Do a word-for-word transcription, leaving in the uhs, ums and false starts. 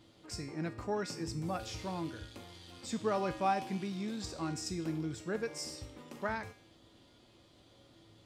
and of course is much stronger. Super Alloy five can be used on sealing loose rivets, crack,